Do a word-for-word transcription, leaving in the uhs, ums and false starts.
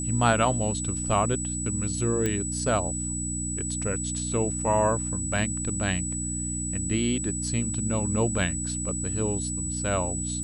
He might almost have thought it the Missouri itself. It stretched so far from bank to bank. Indeed, it seemed to know no banks but the hills themselves.